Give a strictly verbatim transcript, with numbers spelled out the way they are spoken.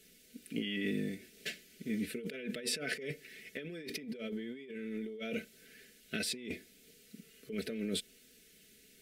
y, y disfrutar el paisaje. Es muy distinto a vivir en un lugar así como estamos nosotros.